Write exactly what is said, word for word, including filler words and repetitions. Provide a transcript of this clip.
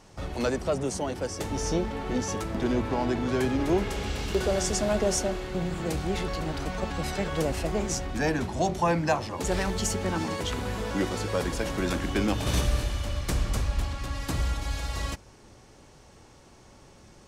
On a des traces de sang effacées, ici et ici. Tenez au courant dès que vous avez du nouveau. Vous connaissez son magasin. Vous nous voyez, j'étais notre propre frère de la falaise. Vous avez de gros problèmes d'argent. Vous avez anticipé la mort déjà. Oui, enfin, c'est pas avec ça que je peux les inculper de meurtre.